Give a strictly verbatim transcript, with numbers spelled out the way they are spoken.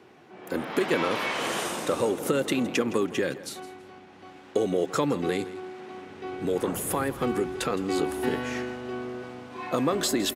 and big enough to hold thirteen jumbo jets, or more commonly, more than five hundred tons of fish. Amongst these